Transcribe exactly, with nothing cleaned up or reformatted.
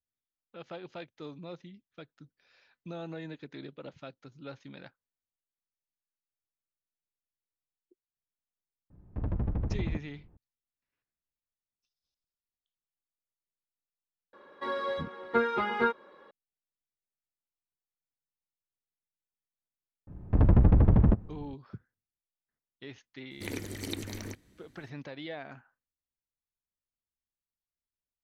Ah, fa- Factos, ¿no? Sí, factos. No, no hay una categoría para factos, lástima. Sí, sí, sí. Uh, este, pre- presentaría